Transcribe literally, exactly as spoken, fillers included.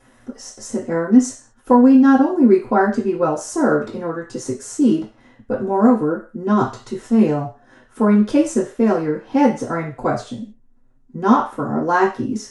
said Aramis, for we not only require to be well served in order to succeed, but moreover not to fail, for in case of failure heads are in question, not for our lackeys,